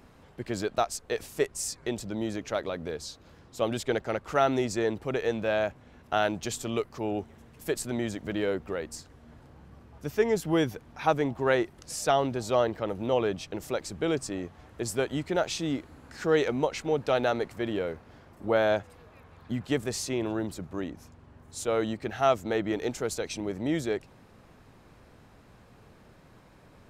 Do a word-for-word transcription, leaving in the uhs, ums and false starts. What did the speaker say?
because it, that's, it fits into the music track like this. So I'm just going to kind of cram these in, put it in there, and just to look cool, fits the music video, great. The thing is with having great sound design kind of knowledge and flexibility is that you can actually create a much more dynamic video where you give the scene room to breathe. So you can have maybe an intro section with music,